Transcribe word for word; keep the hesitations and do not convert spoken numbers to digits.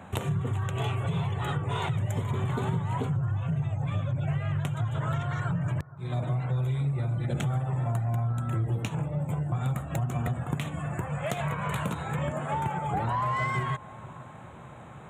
Di lapang voli yang di depan mohon duduk. Maaf, mohon maaf.